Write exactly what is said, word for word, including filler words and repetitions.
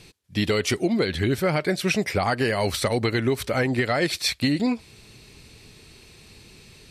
Die Deutsche Umwelthilfe hat inzwischen Klage auf saubere Luft eingereicht gegen